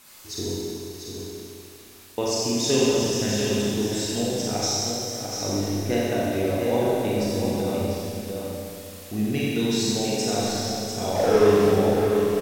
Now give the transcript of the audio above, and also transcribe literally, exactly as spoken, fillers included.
Was ihm so was ist ein so small tasks as we get that there are other things to be done. We make those small tasks our own.